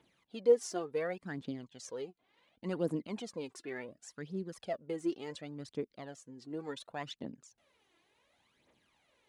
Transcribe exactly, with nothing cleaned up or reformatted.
He did so very conscientiously, and it was an interesting experience, for he was kept busy answering Mister Edison's numerous questions.